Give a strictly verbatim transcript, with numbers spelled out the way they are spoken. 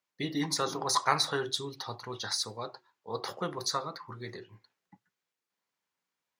Бид энэ залуугаас ганц хоёр зүйл тодруулж асуугаад удахгүй буцаагаад хүргээд ирнэ.